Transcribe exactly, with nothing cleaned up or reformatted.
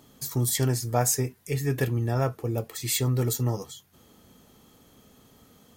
las funciones base es determinada por la posición de los nodos.